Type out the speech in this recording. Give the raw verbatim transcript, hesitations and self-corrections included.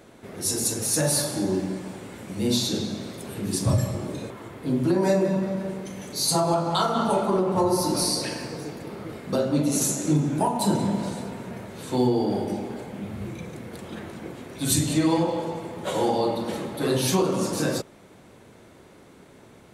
It's a successful nation in this part of the world. Implement somewhat unpopular policies, but which is important for to secure or to, to ensure the success.